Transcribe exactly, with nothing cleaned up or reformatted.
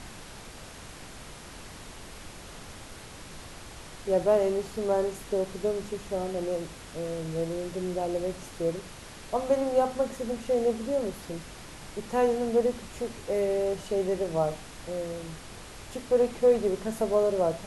Ya ben endüstri mühendisliği okuduğum için şu an hani e, bölümümde ilerlemek istiyorum. Ama benim yapmak istediğim şey ne biliyor musun? İtalya'nın böyle küçük e, şeyleri var. E, küçük böyle köy gibi kasabaları var.